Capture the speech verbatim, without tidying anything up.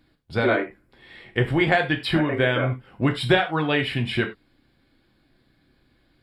Is that right? If we had the two of them, so. which that relationship